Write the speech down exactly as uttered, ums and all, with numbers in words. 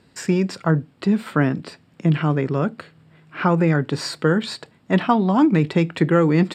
Seeds are different in how they look, how they are dispersed, and how long they take to grow into